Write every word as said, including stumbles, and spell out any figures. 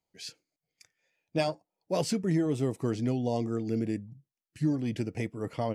Now, while superheroes are, of course, no longer limited purely to the paper or comic